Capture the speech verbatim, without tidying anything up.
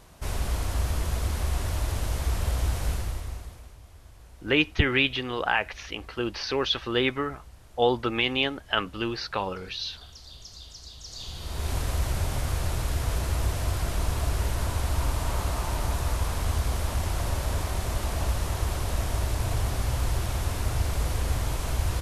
Later regional acts include Source of Labour, Old Dominion and Blue Scholars.